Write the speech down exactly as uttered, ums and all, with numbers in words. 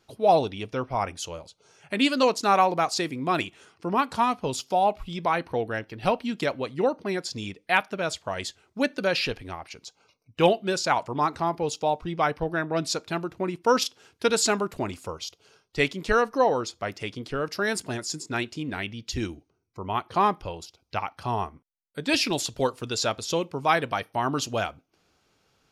quality of their potting soils. And even though it's not all about saving money, Vermont Compost's fall pre-buy program can help you get what your plants need at the best price with the best shipping options. Don't miss out. Vermont Compost's fall pre-buy program runs September twenty-first to December twenty-first. Taking care of growers by taking care of transplants since nineteen ninety-two. Vermont Compost dot com. Additional support for this episode provided by Farmers Web.